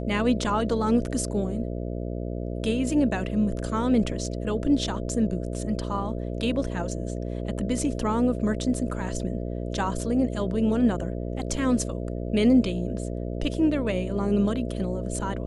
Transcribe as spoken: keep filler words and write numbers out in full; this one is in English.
Now he jogged along with Gascoigne, gazing about him with calm interest at open shops and booths and tall, gabled houses, at the busy throng of merchants and craftsmen, jostling and elbowing one another, at townsfolk, men and dames, picking their way along the muddy kennel of a sidewalk.